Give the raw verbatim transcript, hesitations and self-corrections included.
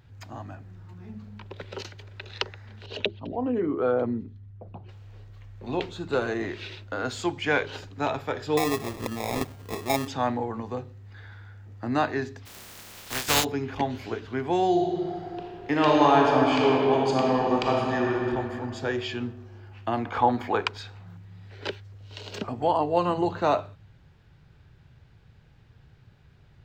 Amen. I want to um, look today at a subject that affects all of us in life at one time or another, and that is resolving conflict. We've all, in our lives, I'm sure, at one time or another, had to deal with confrontation and conflict. And what I want to look at